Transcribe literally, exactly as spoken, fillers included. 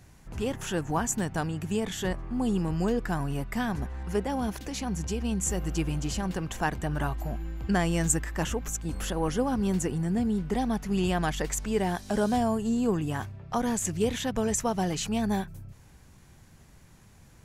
Pierwszy własny tomik wierszy Moim mulką je kam wydała w tysiąc dziewięćset dziewięćdziesiątym czwartym roku. Na język kaszubski przełożyła między innymi dramat Williama Szekspira Romeo i Julia oraz wiersze Bolesława Leśmiana